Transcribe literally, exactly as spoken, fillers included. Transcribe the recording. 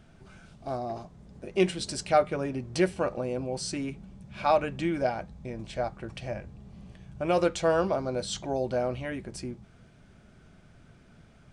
Uh, the interest is calculated differently, and we'll see how to do that in Chapter ten. Another term, I'm going to scroll down here. You can see